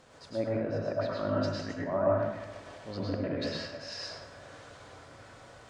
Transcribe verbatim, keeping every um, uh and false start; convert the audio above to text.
Let's make this x minus three y equals negative six.